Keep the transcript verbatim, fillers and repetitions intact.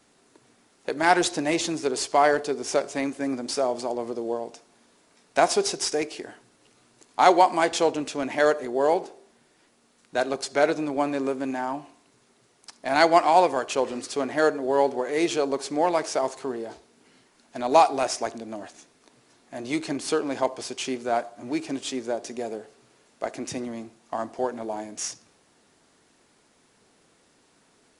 It matters to nations that aspire to the same thing themselves all over the world. That's what's at stake here. I want my children to inherit a world that looks better than the one they live in now. And I want all of our children to inherit a world where Asia looks more like South Korea and a lot less like the North. And you can certainly help us achieve that, and we can achieve that together by continuing our important alliance.